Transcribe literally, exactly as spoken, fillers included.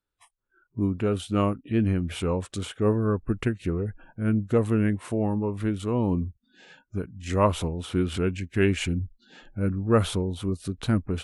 who does not in himself discover a particular and governing form of his own that jostles his education and wrestles with the tempest